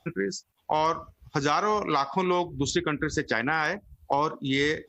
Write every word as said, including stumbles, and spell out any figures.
countries और हजारों लाखों लोग दूसरी कंट्री से चाइना आए और ये